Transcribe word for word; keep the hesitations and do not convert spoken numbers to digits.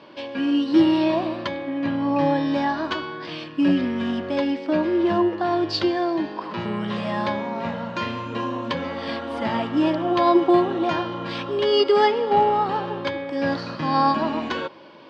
雨夜落了，雨里被风拥抱就哭了，再也忘不了你对我的好。